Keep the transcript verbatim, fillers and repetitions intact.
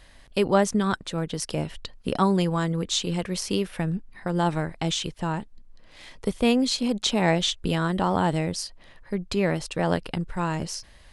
It was not George's gift, the only one which she had received from her lover, as she thought. The thing she had cherished beyond all others, her dearest relic and prize.